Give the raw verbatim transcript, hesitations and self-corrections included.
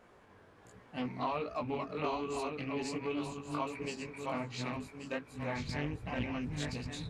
I'm all about those invisible cosmic connections that transcend human distance.